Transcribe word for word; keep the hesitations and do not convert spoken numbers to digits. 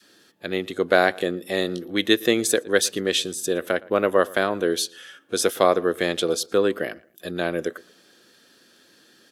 And I need to go back and, and we did things that rescue missions did. In fact, one of our founders was the father of evangelist Billy Graham, and none of the